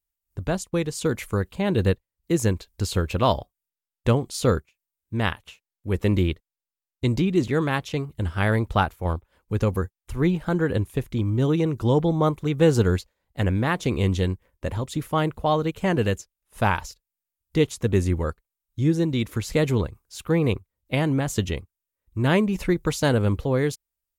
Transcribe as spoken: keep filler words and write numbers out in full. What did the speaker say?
The best way to search for a candidate isn't to search at all. Don't search, match with Indeed. Indeed is your matching and hiring platform with over three hundred fifty million global monthly visitors and a matching engine that helps you find quality candidates fast. Ditch the busy work. Use Indeed for scheduling, screening, and messaging. ninety-three percent of employers